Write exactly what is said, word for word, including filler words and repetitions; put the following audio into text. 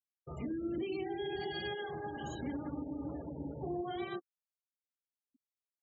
To the ocean.